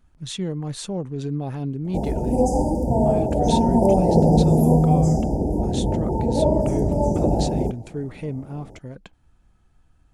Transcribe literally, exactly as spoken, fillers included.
Monsieur, my sword was in my hand immediately. My adversary placed himself on guard. I struck his sword over the palisade and threw him after it.